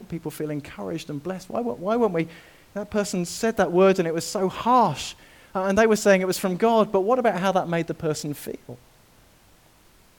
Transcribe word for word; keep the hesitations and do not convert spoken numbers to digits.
people feel encouraged and blessed. Why, why weren't we? That person said that word and it was so harsh. Uh, and they were saying it was from God, but what about how that made the person feel?